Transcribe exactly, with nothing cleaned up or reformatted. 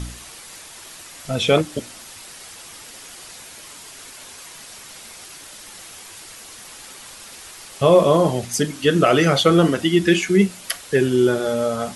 عشان اه اه هتسيب الجلد عليها عشان لما تيجي تشوي ال-